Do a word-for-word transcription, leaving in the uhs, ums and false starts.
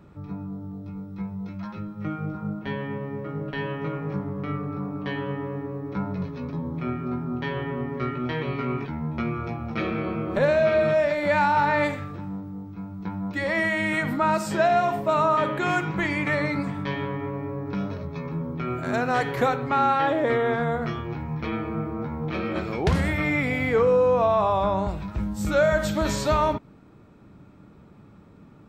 Hey, I gave myself a good beating, and I cut my hair, and we all search for some